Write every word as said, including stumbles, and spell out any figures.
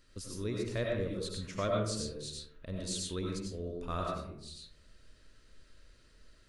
was the least happy of his contrivances, and displeased all parties.